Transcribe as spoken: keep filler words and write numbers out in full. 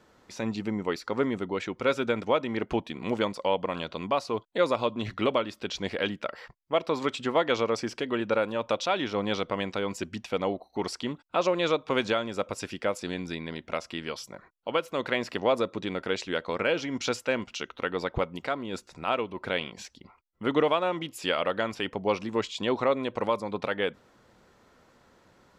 sędziwymi wojskowymi wygłosił prezydent Władimir Putin, mówiąc o obronie Donbasu i o zachodnich globalistycznych elitach. Warto zwrócić uwagę, że rosyjskiego lidera nie otaczali żołnierze pamiętający bitwę na Łuku Kurskim, a żołnierze odpowiedzialni za pacyfikację między innymi praskiej wiosny. Obecne ukraińskie władze Putin określił jako reżim przestępczy, którego zakładnikami jest naród ukraiński. Wygórowane ambicje, arogancja i pobłażliwość nieuchronnie prowadzą do tragedii.